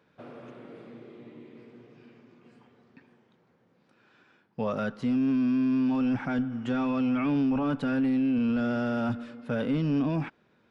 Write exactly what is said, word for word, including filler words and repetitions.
وأتموا الحج والعمرة لله فإن أحسنتم